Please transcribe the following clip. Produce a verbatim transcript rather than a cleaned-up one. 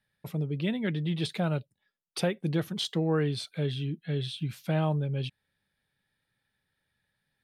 from the beginning, or did you just kind of take the different stories as you as you found them? As you